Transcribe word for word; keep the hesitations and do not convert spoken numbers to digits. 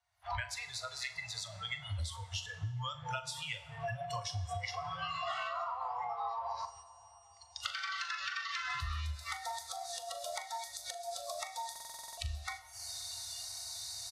Mercedes hatte sich den Saisonbeginn anders vorgestellt. Nur Platz vier, eine Enttäuschung für die Schwaben.